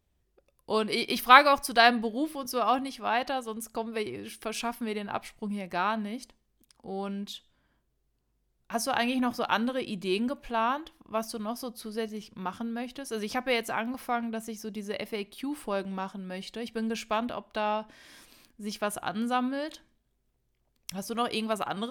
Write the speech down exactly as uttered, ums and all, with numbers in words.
Und ich, ich frage auch zu deinem Beruf und so auch nicht weiter, sonst kommen wir, verschaffen wir den Absprung hier gar nicht. Und hast du eigentlich noch so andere Ideen geplant, was du noch so zusätzlich machen möchtest? Also ich habe ja jetzt angefangen, dass ich so diese F A Q-Folgen machen möchte. Ich bin gespannt, ob da sich was ansammelt. Hast du noch irgendwas anderes